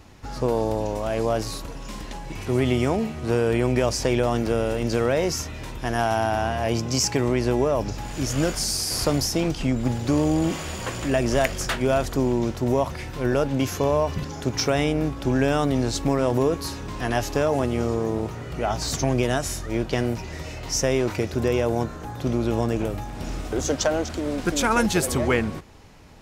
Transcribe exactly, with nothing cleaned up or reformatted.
So I was really young, the youngest sailor in the, in the race, and uh, I discovered the world. It's not something you could do like that. You have to, to work a lot before, to train, to learn in the smaller boat, and after, when you, you are strong enough, you can say, okay, today I want to do the Vendée Globe. The challenge is to win.